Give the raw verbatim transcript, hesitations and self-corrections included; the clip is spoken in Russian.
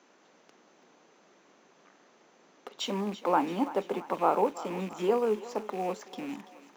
почему планеты при повороте не делаются плоскими